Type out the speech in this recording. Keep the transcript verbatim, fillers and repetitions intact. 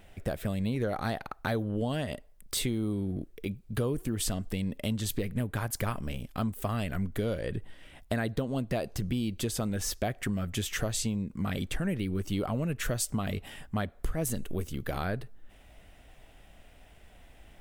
like that feeling either. I, I want to go through something and just be like, no, God's got me. I'm fine. I'm good. And I don't want that to be just on the spectrum of just trusting my eternity with you. I want to trust my, my present with you, God.